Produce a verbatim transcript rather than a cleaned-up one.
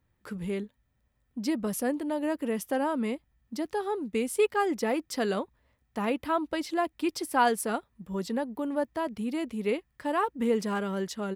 दुख भेल जे बसन्त नगरक रेस्तराँमे जतय हम बेसीकाल जाइत छलहुँ ताहि ठाम पछिला किछु सालसँ भोजनक गुणवत्ता धीरे धीरे खराब भेल जा रहल छल।